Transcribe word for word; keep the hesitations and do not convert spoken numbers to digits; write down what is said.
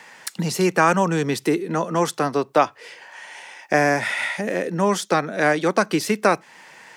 niin siitä anonyymisti no, nostan, tota, äh, nostan äh, jotakin sitaattia.